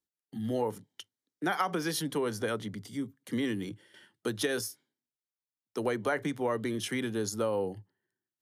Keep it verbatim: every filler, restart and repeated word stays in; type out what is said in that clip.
more of, not opposition towards the L G B T Q community, but just the way Black people are being treated as though